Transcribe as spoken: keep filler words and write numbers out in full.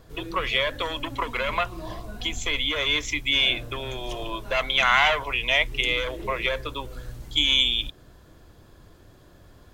do projeto ou do programa, que seria esse de, do, da minha árvore, né? Que é o projeto do, que